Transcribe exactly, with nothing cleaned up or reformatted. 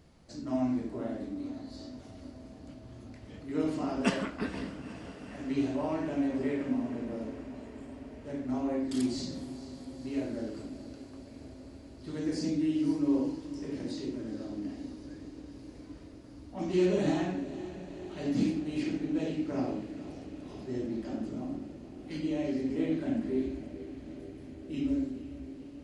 non-required Indians. Your father, and we have all done a great amount of work, that now at least we are welcome. Joginder Singh ji, you know the festival around that. On the other hand, I think we should be very proud of where we come from. India is a great country, even